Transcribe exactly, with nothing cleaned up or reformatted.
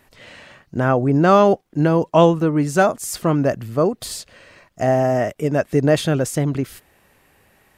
Now, we now know all the results from that vote uh, in that the National Assembly